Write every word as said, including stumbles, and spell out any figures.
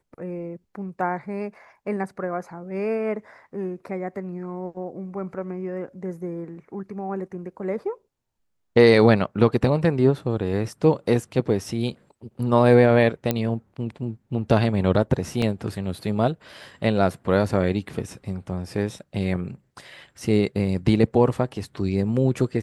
eh, puntaje en las pruebas a ver, eh, que haya tenido un buen promedio de- desde el último boletín de colegio. Eh, bueno, lo que tengo entendido sobre esto es que pues sí, no debe haber tenido un, pun- un puntaje menor a trescientos, si no estoy mal, en las pruebas a ver ICFES. Entonces, em, sí, eh, dile porfa que estudie mucho, que